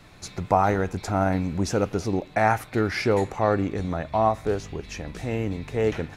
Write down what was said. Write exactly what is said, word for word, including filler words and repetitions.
The buyer at the time, we set up this little after show party in my office with champagne and cake, and